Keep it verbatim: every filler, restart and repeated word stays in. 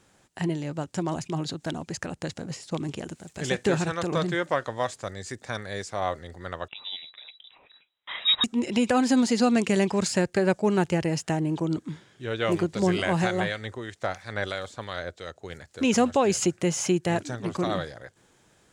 hänellä ei ole välttämättä samanlaista mahdollisuutta enää opiskella täyspäiväisesti suomen kieltä tai päästä työharjoitteluihin. Eli jos hän ottaa työpaikan vastaan, niin sitten hän ei saa niin kuin mennä vaikka... Niitä on semmoisia suomen kielen kursseja, joita kunnat järjestää niin kuin Joo, joo, niin kuin mutta silleen, että hän ei ole niin kuin yhtä, hänellä ei ole samoja etuja kuin... Että niin, se on pois sitten siitä... Mutta sehän niin kuin, aivan järjettä.